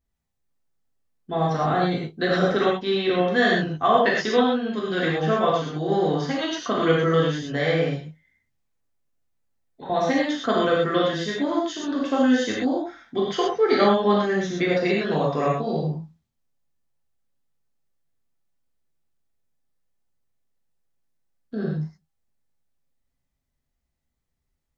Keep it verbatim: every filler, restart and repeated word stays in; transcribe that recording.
맞아. 아니, 내가 들었기로는 아웃백 직원분들이 오셔가지고 생일 축하 노래 불러주신대. 어, 생일 축하 노래 불러주시고, 춤도 춰주시고, 뭐 촛불 이런 거는 준비가 돼 있는 것 같더라고. 응.